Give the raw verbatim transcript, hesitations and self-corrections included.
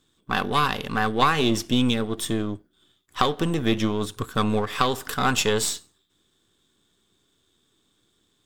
my why. My why is being able to help individuals become more health conscious